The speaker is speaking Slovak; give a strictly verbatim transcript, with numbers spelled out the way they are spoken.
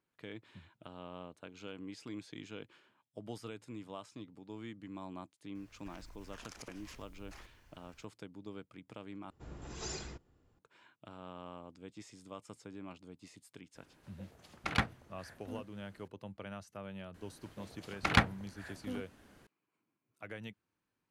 Okay? Uh, takže myslím si, že obozretný vlastník budovy by mal nad tým čo najskôr začať premýšľať, že uh, čo v tej budove pripravím a uh, dvetisícdvadsaťsedem až dvetisíctridsať. Mhm. A z pohľadu nejakého potom prenastavenia dostupnosti priestoru, myslíte si, že ak aj niekto